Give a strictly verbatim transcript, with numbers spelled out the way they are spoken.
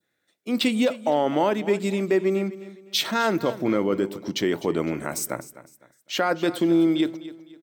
اینکه یه آماری بگیریم ببینیم چند تا خانواده تو کوچه خودمون هستن. شاید بتونیم یه